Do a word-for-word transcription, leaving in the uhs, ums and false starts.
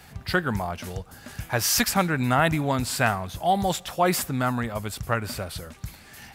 trigger module has six hundred ninety-one sounds, almost twice the memory of its predecessor.